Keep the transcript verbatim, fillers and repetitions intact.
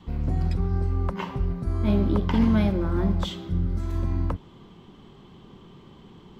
I'm eating my lunch.